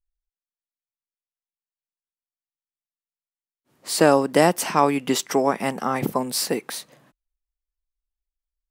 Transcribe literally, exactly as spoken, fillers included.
So that's how you destroy an iPhone six.